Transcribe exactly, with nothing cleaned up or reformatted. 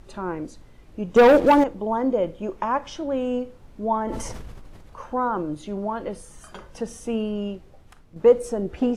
times. You don't want it blended. You actually want crumbs. You want to see bits and pieces.